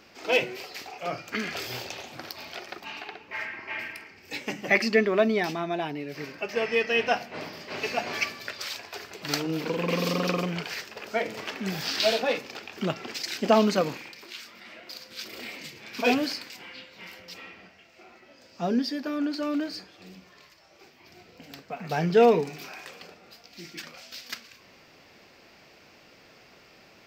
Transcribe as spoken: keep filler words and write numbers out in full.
accident होला नि यहाँ मामालाई हानेर फेरि अझ अझ यता यता यता खै गरे खै ल यता आउनुस् अब आउनुस् आउनुस् यता आउनुस् आउनुस् भान्जौ